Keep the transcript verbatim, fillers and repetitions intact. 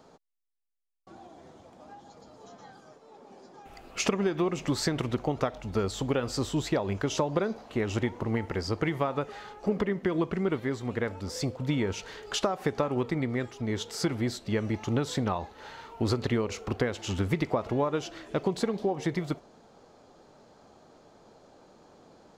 Os trabalhadores do Centro de Contacto da Segurança Social em Castelo Branco, que é gerido por uma empresa privada, cumprem pela primeira vez uma greve de cinco dias, que está a afetar o atendimento neste serviço de âmbito nacional. Os anteriores protestos de vinte e quatro horas aconteceram com o objetivo de